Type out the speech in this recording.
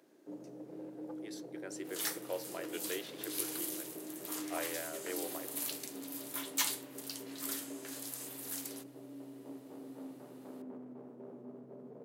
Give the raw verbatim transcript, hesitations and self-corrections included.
It's, you can see because my relationship with him, I uh, they were my.